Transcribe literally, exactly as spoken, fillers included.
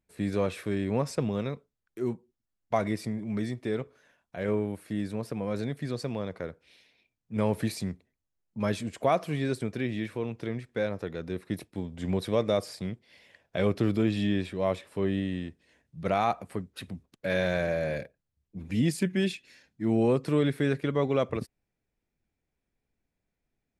Fiz, eu acho que foi uma semana. Eu paguei assim o mês inteiro. Aí eu fiz uma semana, mas eu nem fiz uma semana, cara. Não, eu fiz sim. Mas os quatro dias, assim, os três dias foram um treino de perna, tá ligado? Daí eu fiquei, tipo, desmotivadaço, assim. Aí outros dois dias, eu acho que foi. Bra... Foi, tipo, é... bíceps. E o outro, ele fez aquele bagulho lá pra